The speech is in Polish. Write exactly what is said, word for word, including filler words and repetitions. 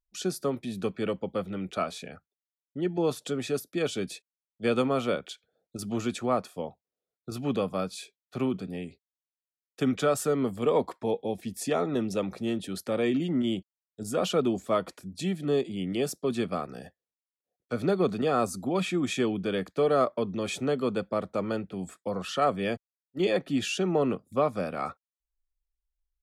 przystąpić dopiero po pewnym czasie. Nie było z czym się spieszyć. Wiadoma rzecz. Zburzyć łatwo. Zbudować trudniej. Tymczasem w rok po oficjalnym zamknięciu starej linii zaszedł fakt dziwny i niespodziewany. Pewnego dnia zgłosił się u dyrektora odnośnego departamentu w Orszawie niejaki Szymon Wawera.